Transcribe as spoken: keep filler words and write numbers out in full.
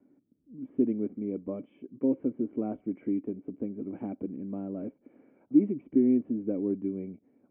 sitting with me a bunch, both since this last retreat and some things that have happened in my life. These experiences that we're doing